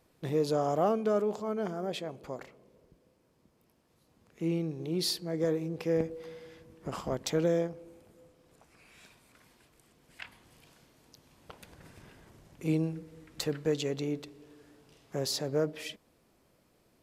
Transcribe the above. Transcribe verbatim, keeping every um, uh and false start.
هزاران داروخانه همش هم پر. این نیست مگر اینکه به خاطر این طب جدید و سبب